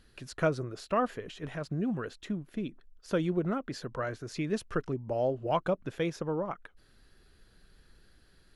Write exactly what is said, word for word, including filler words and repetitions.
Because in the starfish, it has numerous tube feet, so you would not be surprised to see this prickly ball walk up the face of a rock.